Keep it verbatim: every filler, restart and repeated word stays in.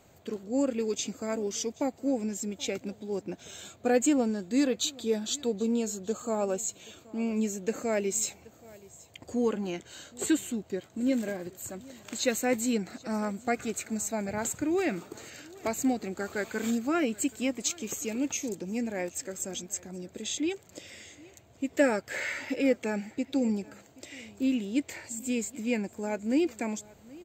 Горли очень хорошие, упакованы замечательно, плотно. Проделаны дырочки, чтобы не задыхалось, не задыхались корни. Все супер, мне нравится. Сейчас один э, пакетик мы с вами раскроем. Посмотрим, какая корневая, этикеточки все. Ну, чудо, мне нравится, как саженцы ко мне пришли. Итак, это питомник Элит. Здесь две накладные, потому что